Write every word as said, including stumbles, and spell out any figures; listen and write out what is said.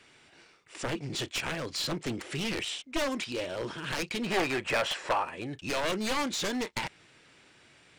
Frightens a child something fierce. Don't yell. I can hear you just fine. Jan Jansen.